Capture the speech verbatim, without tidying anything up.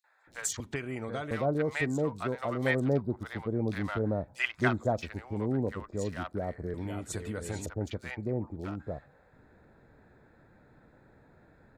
eh, sul terreno dalle otto e mezzo alle nove e mezzo discuteremo di un tema delicato, sezione uno, perché oggi si apre un'iniziativa senza precedenti voluta